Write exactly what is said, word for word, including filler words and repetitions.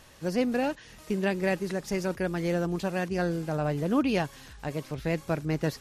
desembre tindran gratis l'accés al Cremallera de Montserrat i al de la Vall de Núria. Aquest forfet permet